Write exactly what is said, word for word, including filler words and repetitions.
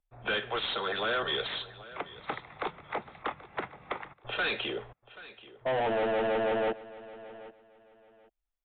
That was so hilarious. Thank you. Thank you.